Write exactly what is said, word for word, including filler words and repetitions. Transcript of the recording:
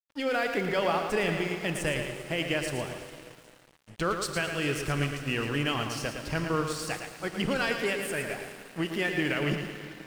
You and I can go out today and, be, and say, hey, guess what? Dierks Bentley is coming to the arena on September second. Like, you and I can't say that. We can't do that. We